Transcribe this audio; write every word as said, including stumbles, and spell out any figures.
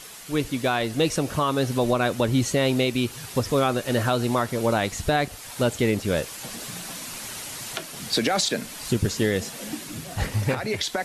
with you guys. Make some comments about what I what he's saying, maybe what's going on in the housing market, what I expect. Let's get into it. So Justin, super serious. How do you expect